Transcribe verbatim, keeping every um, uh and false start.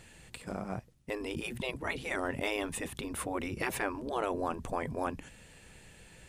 uh, in the evening right here on A M fifteen forty, F M one oh one point one.